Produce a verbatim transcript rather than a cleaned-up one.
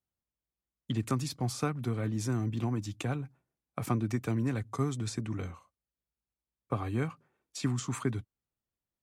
Il est indispensable de réaliser un bilan médical afin de déterminer la cause de ces douleurs. Par ailleurs, si vous souffrez de